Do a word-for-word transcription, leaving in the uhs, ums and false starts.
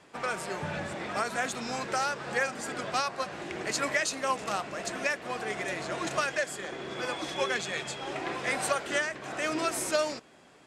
Brasil, mas o resto do mundo tá vendo o do Papa. A gente não quer xingar o Papa, a gente não é contra a igreja. Uns podem até ser, mas é muito pouca gente. A gente só quer que tenham noção